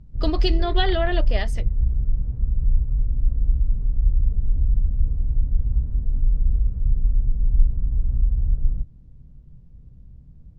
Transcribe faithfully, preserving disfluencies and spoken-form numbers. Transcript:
Como que no valora lo que hace.